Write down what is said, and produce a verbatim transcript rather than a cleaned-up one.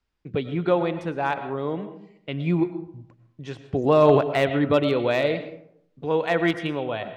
but you go into that room and you just blow everybody away, blow every team away.